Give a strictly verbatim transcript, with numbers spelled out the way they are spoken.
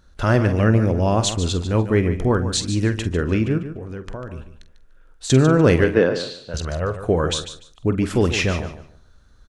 Time in learning the loss was of no great importance either to their leader or their party. Sooner or later this, as a matter of course, would be fully shown.